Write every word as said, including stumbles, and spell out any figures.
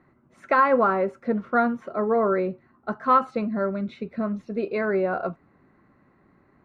Skywise confronts Aurori, accosting her when she comes to the area of